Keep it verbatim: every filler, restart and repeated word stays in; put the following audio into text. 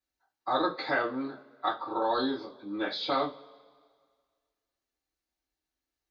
Ar y cefn ac roedd nesaf.